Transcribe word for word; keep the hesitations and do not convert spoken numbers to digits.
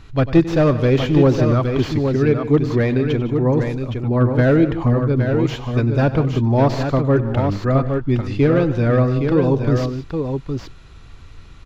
But its elevation was enough to secure it good drainage and a growth of more varied herb and bush than that of the moss-covered tundra, with here and there a little open space.